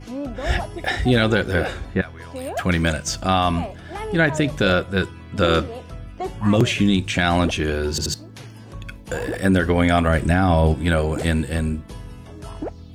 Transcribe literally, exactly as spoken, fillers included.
You know, they're, they're, yeah, we only have twenty minutes. Um, you know, I think the, the, the most unique challenge is, and they're going on right now, you know, in, in